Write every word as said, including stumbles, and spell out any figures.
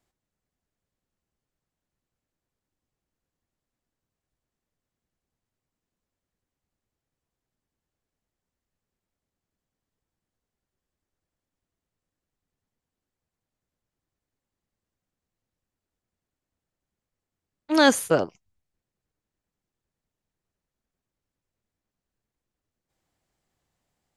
Nasıl?